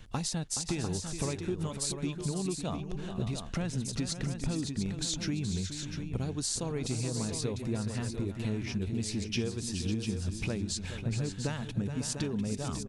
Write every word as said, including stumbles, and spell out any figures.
I sat still, for I could not speak nor look up, and his presence discomposed me extremely, but I was sorry to hear myself the unhappy occasion of Missus Jervis's losing her place, and hoped that may be still made up.